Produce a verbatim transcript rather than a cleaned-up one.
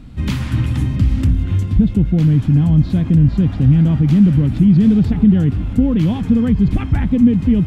Pistol formation now on second and six. The handoff again to Brooks. He's into the secondary. forty off to the races. Cut back in midfield.